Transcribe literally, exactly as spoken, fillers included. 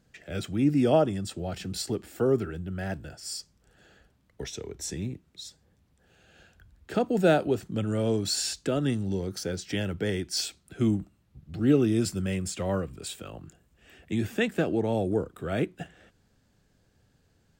as we, the audience, watch him slip further into madness. Or so it seems. Couple that with Monroe's stunning looks as Jana Bates, who really is the main star of this film, and you think that would all work, right?